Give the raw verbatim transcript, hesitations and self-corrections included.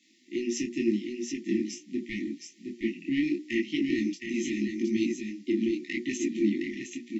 And certainly, and certainly, the pilots, the pilots, and he names design to make it make aggressively, aggressively.